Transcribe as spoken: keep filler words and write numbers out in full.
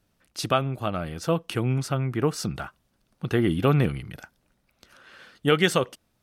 지방 관아에서 경상비로 쓴다. 뭐 되게 이런 내용입니다. 여기서